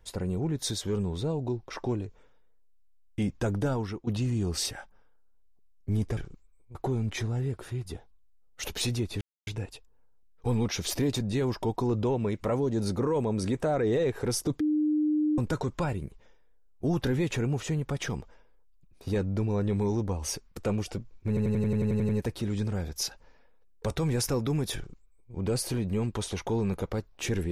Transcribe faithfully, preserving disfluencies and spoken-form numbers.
в стороне улицы, свернул за угол к школе и тогда уже удивился. Не такой он человек, Федя, чтоб сидеть и ждать. Он лучше встретит девушку около дома и проводит с громом, с гитарой. Эх, расступи. Он такой парень. Утро, вечер, ему все нипочем. Я думал о нем и улыбался, потому что мне, мне, мне, мне, мне, мне такие люди нравятся. Потом я стал думать, удастся ли днем после школы накопать червей.